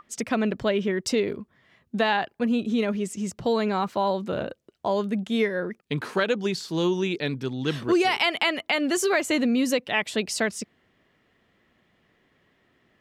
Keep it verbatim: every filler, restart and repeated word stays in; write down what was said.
to come into play here too. That when he, you know, he's he's pulling off all of the all of the gear incredibly slowly and deliberately. Well, yeah, and and and this is where I say the music actually starts to